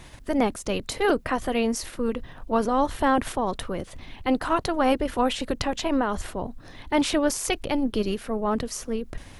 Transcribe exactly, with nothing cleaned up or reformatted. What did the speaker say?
The next day, too, Catherine's food was all found fault with, and caught away before she could touch a mouthful, and she was sick and giddy for want of sleep.